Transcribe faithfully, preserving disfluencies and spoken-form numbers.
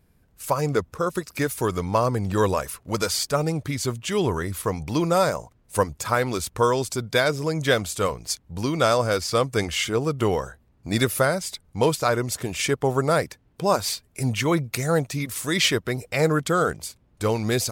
Find the perfect gift for the mom in your life with a stunning piece of jewelry from Blue Nile. From timeless pearls to dazzling gemstones, Blue Nile has something she'll adore. Need it fast? Most items can ship overnight. Plus, enjoy guaranteed free shipping and returns. Don't miss